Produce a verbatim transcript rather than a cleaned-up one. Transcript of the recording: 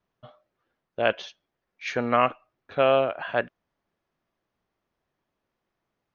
that Chonacca had